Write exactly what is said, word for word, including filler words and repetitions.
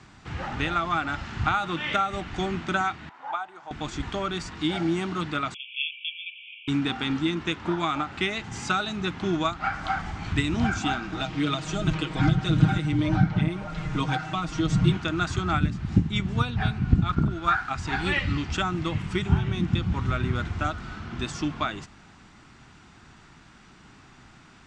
de La Habana ha adoptado contra varios opositores y miembros de la independiente cubana que salen de Cuba, denuncian las violaciones que comete el régimen en los espacios internacionales y vuelven a Cuba a seguir luchando firmemente por la libertad de su país.